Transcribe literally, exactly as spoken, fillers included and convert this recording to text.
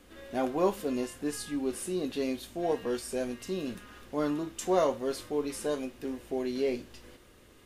Now willfulness, this you would see in James four verse seventeen, or in Luke twelve verse forty-seven through forty-eight.